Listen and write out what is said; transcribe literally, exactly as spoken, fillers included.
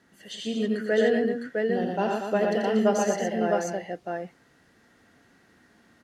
Verschiedene Quellen, Quellen, ein Bach weiter an Wasser herbei.